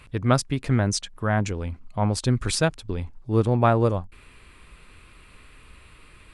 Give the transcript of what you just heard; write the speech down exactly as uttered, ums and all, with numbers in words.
It must be commenced gradually, almost imperceptibly, little by little.